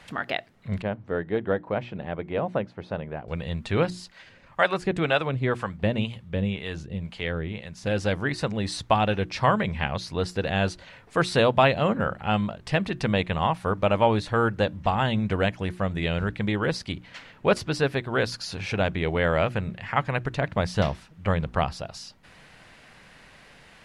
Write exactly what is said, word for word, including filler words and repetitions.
market. Okay, very good. Great question, Abigail. Thanks for sending that one in to us. All right, let's get to another one here from Benny. Benny is in Cary and says, I've recently spotted a charming house listed as for sale by owner. I'm tempted to make an offer, but I've always heard that buying directly from the owner can be risky. What specific risks should I be aware of, and how can I protect myself during the process?